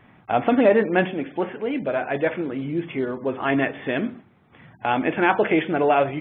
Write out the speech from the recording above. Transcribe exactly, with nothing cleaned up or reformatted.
Um, something I didn't mention explicitly, but I definitely used here was I net Sim. Um, it's an application that allows